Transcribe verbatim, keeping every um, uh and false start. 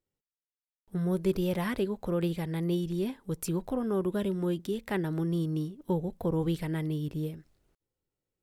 Ũmũthĩ rĩera rĩgũkorwo rĩigananĩirie, gũtigũkorwo na ũrugarĩ mũingĩ kana mũnini, ũgũkorwo wĩigananĩirie.